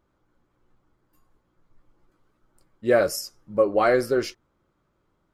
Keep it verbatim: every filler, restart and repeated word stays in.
Yes, but why is there